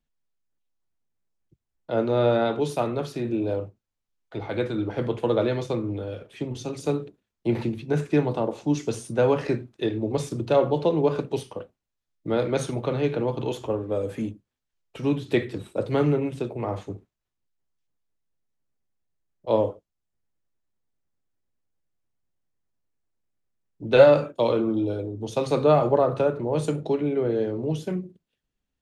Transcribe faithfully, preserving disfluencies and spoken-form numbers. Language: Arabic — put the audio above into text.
انا بص عن نفسي، ال- الحاجات اللي بحب اتفرج عليها مثلا في مسلسل يمكن في ناس كتير ما تعرفوش، بس ده واخد الممثل بتاعه البطل واخد اوسكار. ما- ماسيو ماكونهي كان واخد اوسكار فيه. ترو ديتكتيف، اتمنى ان انت تكون عارفه. اه، ده اه ال- المسلسل ده عبارة عن ثلاث مواسم، كل موسم